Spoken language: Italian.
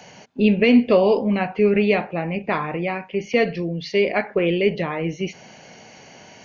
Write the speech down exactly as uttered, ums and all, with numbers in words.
Inventò una teoria planetaria che si aggiunse a quelle già esistenti.